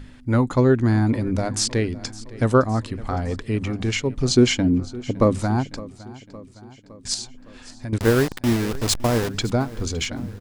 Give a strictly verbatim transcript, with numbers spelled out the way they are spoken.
No colored man in that state ever occupied a judicial position above that, and very few aspired to that position.